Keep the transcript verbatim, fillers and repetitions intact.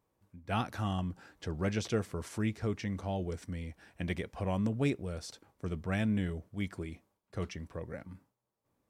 dot com to register for a free coaching call with me and to get put on the wait list for the brand new weekly coaching program.